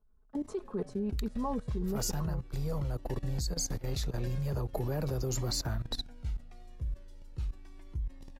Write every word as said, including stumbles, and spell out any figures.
Façana amplia on la cornisa segueix la línia del cobert de dos vessants.